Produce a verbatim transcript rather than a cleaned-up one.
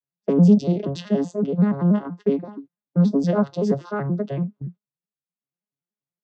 Wenn Sie die Interessen gegeneinander abwägen, müssen Sie auch diese Fragen bedenken.